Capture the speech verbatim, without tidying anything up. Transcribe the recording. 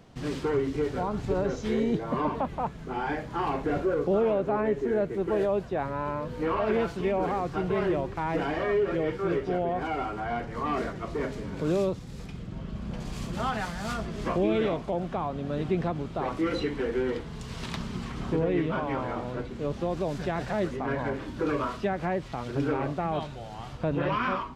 王泽熙，来啊，表示我有上一次的直播有讲啊，二月十六号今天有开有直播，来啊，牛二两个变平，我就牛二两个，我也有公告，你们一定看不到。所以哦，有时候这种加开场哦，加开场很难到很难。